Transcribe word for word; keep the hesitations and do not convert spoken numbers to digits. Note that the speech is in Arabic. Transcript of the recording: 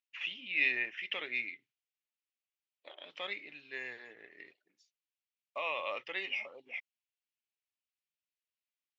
في في طريقين. آآ طريق ال آه، طريق الح الح